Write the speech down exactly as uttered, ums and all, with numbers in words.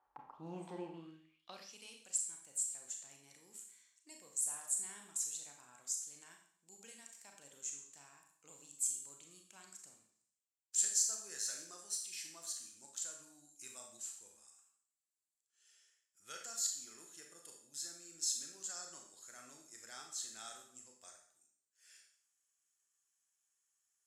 Jízlivý. Orchidej prsnatec Traunsteinerův nebo vzácná masožravá rostlina, bublinatka bledožlutá, lovící vodní plankton. Představuje zajímavosti šumavských mokřadů Iva Bufková. Vltavský luh je proto územím s mimořádnou ochranou i v rámci národního parku.